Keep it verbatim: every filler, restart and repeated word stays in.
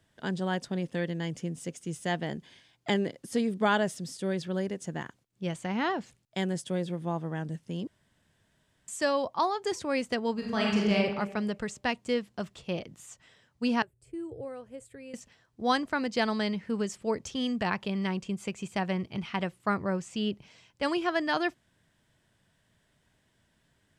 on July twenty-third in nineteen sixty-seven. And so you've brought us some stories related to that. Yes, I have. And the stories revolve around a theme. So all of the stories that we'll be playing today are from the perspective of kids. We have two oral histories, one from a gentleman who was fourteen back in nineteen sixty-seven and had a front row seat. Then we have another